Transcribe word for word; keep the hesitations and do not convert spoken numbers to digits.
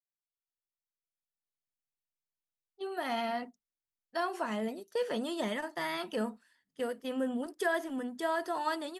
Nhưng mà đâu phải là nhất thiết phải như vậy đâu ta, kiểu kiểu thì mình muốn chơi thì mình chơi thôi, nếu như